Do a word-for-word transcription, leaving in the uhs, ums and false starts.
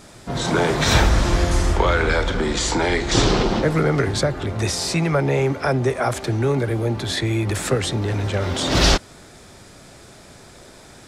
Snakes. Why did it have to be snakes? I remember exactly the cinema name and the afternoon that I went to see the first Indiana Jones.